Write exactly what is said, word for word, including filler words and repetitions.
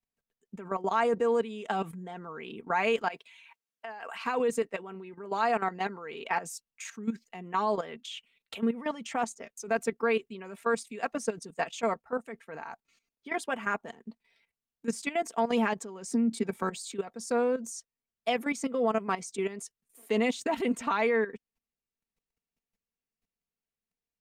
the reliability of memory, right? Like, uh, how is it that when we rely on our memory as truth and knowledge, can we really trust it? So that's a great, you know, the first few episodes of that show are perfect for that. Here's what happened. The students only had to listen to the first two episodes. Every single one of my students finished that entire